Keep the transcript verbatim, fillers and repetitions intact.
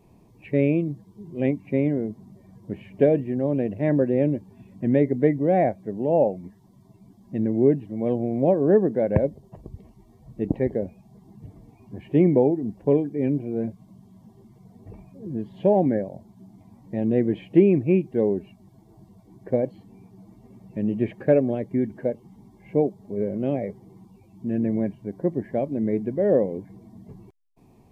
chain, link chain with, with studs, you know, and they'd hammer it in and make a big raft of logs in the woods. And well, when Water River got up, they'd take a, a steamboat and pull it into the, the sawmill, and they would steam heat those cuts, and they just cut them like you'd cut soap with a knife. And then they went to the cooper shop and they made the barrels.